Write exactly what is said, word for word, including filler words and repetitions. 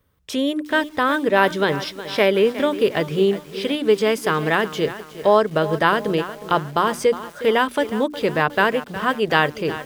चीन का तांग राजवंश शैलेंद्रों के अधीन श्रीविजय साम्राज्य और बग़दाद में अब्बासिद ख़िलाफ़त मुख्य व्यापारिक भागीदार थे।